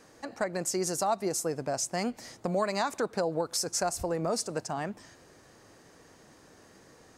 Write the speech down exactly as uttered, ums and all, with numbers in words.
Pregnancies is obviously the best thing. The morning after pill works successfully most of the time.